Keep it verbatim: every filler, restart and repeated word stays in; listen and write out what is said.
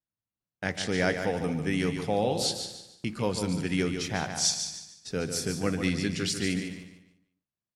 Actually, I call them video calls. He calls them video chats. So it's one of these interesting